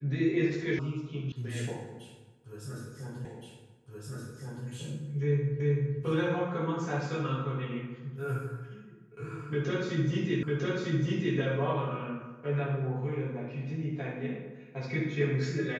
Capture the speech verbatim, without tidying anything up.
De esse feijãozinho quente, velho. Forte. Bastante forte. Bastante forte. De de faudrait voir comment ça sonne en coréen. Mais toi, tu dis t'es mais toi, tu dis tu es d'abord un un amoureux, là, de la cuisine italienne. Est-ce que tu aimes aussi la